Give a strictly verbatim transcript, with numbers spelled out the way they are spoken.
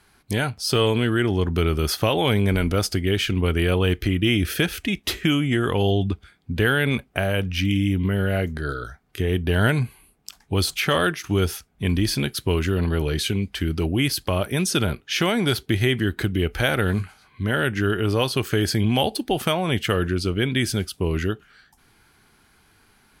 Yeah, so let me read a little bit of this. Following an investigation by the L A P D, fifty-two-year-old Darren Adjimerager, okay, Darren, was charged with indecent exposure in relation to the Wi Spa incident. Showing this behavior could be a pattern, Merager is also facing multiple felony charges of indecent exposure